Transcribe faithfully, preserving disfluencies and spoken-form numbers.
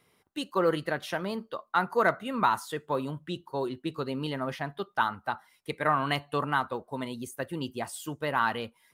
piccolo ritracciamento ancora più in basso e poi un picco, il picco del millenovecentottanta, che però non è tornato come negli Stati Uniti a superare